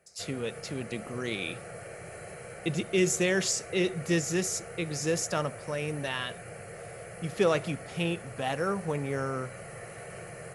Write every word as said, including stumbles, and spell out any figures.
to it to a degree. It, is there? It, does this exist on a plane that you feel like you paint better when you're